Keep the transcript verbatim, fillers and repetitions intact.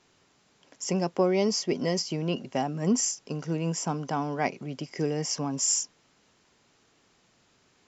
Singaporeans witnessed unique developments including some downright ridiculous ones